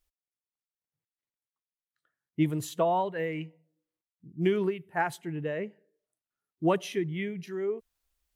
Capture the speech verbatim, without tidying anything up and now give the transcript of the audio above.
You've installed a new lead pastor today. What should you, Drew,